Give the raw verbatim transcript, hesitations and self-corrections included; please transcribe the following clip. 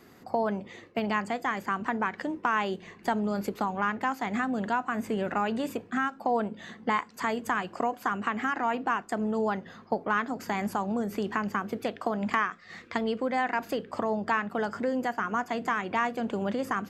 คนเป็นการใช้จ่าย สามพัน บาทขึ้นไปจำนวน สิบสองล้านเก้าแสนห้าหมื่นเก้าพันสี่ร้อยยี่สิบห้า คนและใช้จ่ายครบ สามพันห้าร้อย บาทจำนวน หกล้านหกแสนสองหมื่นสี่พันสามสิบเจ็ด คนค่ะทั้งนี้ผู้ได้รับสิทธิ์โครงการคนละครึ่งจะสามารถใช้จ่ายได้จนถึงวันที่สามสิบ